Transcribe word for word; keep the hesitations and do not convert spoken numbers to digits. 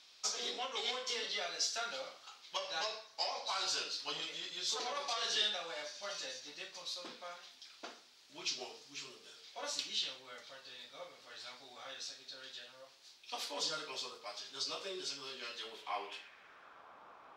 You want to hold T G as a standard. But, but all parishes, when you, you, you saw all parishes that were appointed, did they consult the party? Which one? Which one of them? What institutions were appointed in government? For example, we had a Secretary General. Of course, you had to consult the party. There's nothing in the Secretary General without